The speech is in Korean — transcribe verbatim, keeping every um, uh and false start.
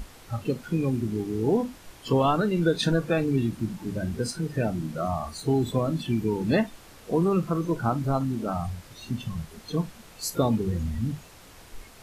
합격 특명도 보고 좋아하는 임백천의 백뮤직 듣고 다니까 상쾌합니다. 소소한 즐거움에 오늘 하루도 감사합니다. 신청하셨죠? 스톰블레님